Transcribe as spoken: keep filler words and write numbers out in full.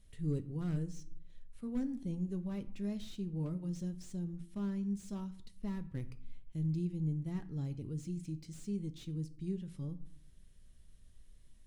True it was. For one thing, the white dress she wore was of some fine, soft fabric, and even in that light it was easy to see that she was beautiful.